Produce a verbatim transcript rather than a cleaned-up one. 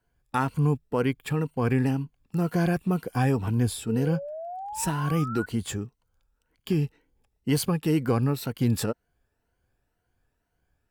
आफ्नो परीक्षण परिणाम नकारात्मक आयो भन्ने सुनेर साह्रै दुःखी छु। के यसमा केही गर्न सकिन्छ?